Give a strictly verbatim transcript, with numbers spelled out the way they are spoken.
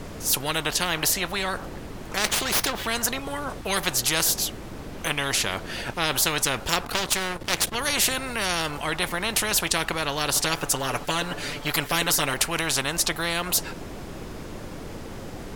It's one at a time to see if we are actually still friends anymore, or if it's just inertia. Um, so it's a pop culture exploration, um, our different interests. We talk about a lot of stuff. It's a lot of fun. You can find us on our Twitters and Instagrams.